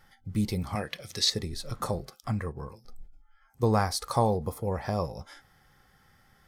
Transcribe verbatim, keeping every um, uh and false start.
beating heart of the city's occult underworld. The last call before hell,